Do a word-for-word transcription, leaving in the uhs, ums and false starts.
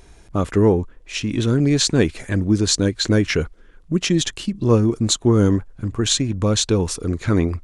After all, she is only a snake, and with a snake's nature, which is to keep low and squirm and proceed by stealth and cunning.